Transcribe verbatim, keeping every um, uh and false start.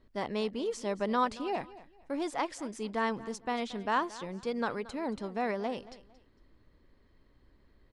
That may be, sir, but not here, for His Excellency dined with the Spanish ambassador and did not return till very late.